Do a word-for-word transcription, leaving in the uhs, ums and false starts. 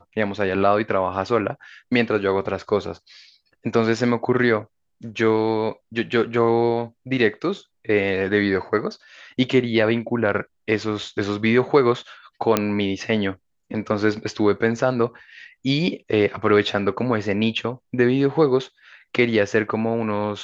digamos, ahí al lado y trabaja sola, mientras yo hago otras cosas. Entonces se me ocurrió, yo, yo, yo, yo directos eh, de videojuegos y quería vincular esos, esos videojuegos con mi diseño. Entonces estuve pensando y eh, aprovechando como ese nicho de videojuegos, quería hacer como unos